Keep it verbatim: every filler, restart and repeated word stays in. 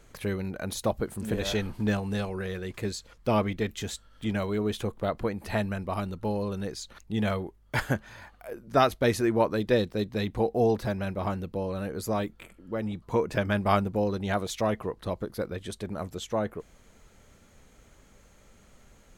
through and, and stop it from finishing yeah. nil-nil, really, because Derby did just, you know, we always talk about putting ten men behind the ball, and it's, you know, that's basically what they did. They they put all ten men behind the ball, and it was like when you put ten men behind the ball and you have a striker up top, except they just didn't have the striker up.